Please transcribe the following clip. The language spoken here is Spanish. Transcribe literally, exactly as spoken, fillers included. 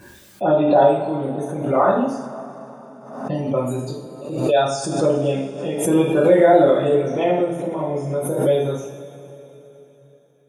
detalle con el cumpleaños. Entonces ya súper bien, excelente regalo. Y nos vemos, tomamos unas cervezas.